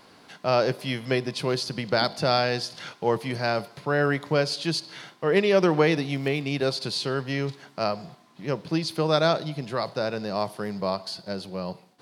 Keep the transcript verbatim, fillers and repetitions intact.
Uh, if you've made the choice to be baptized, or if you have prayer requests, just or any other way that you may need us to serve you, um, you know, please fill that out. You can drop that in the offering box as well.